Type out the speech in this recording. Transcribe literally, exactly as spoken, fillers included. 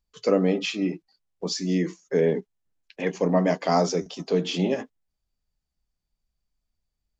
futuramente conseguir é, reformar minha casa aqui todinha.